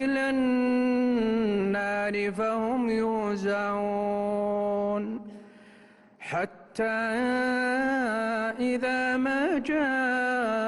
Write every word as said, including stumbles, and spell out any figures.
إلى النار فهم يوزعون حتى إذا ما جاء